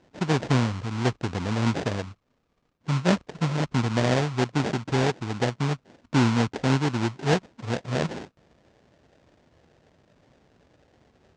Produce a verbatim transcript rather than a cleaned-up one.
Peter turned and looked at them and then said, "When that could have happened tomorrow, would we prepare for the government being acquainted with it or us?"